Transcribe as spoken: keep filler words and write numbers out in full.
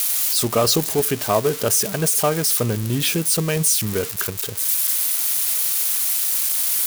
Sogar so profitabel, dass sie eines Tages von der Nische zum Mainstream werden könnte.